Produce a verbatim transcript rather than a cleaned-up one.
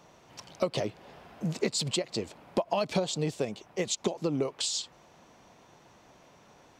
Okay, it's subjective, but I personally think it's got the looks